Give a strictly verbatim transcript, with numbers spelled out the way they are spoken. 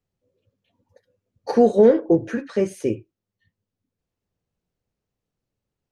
Courons au plus pressé.